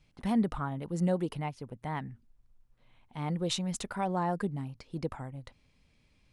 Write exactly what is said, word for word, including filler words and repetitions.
Depend upon it, it was nobody connected with them. And wishing Mister Carlyle good night, he departed.